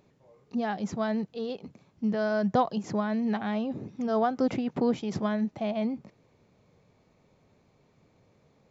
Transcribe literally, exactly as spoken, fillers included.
ya is one eight. The dog is one nine. The one two three push is one ten.